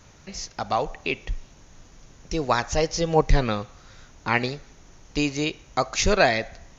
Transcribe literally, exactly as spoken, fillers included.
About it. ते वाचायचे मोठ्यानं आणि ते जे अक्षर आहेत